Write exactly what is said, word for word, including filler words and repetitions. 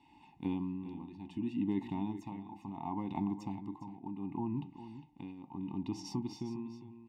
ähm, weil ich natürlich eBay Kleinanzeigen auch von der Arbeit angezeigt bekomme und und und. Äh, und, und das ist so ein bisschen